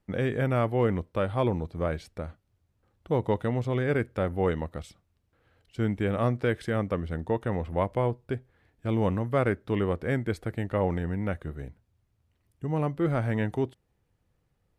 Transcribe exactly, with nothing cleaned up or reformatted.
ei enää voinut tai halunnut väistää. Tuo kokemus oli erittäin voimakas. Syntien anteeksi antamisen kokemus vapautti ja luonnon värit tulivat entistäkin kauniimmin näkyviin. Jumalan pyhä hengen kutsu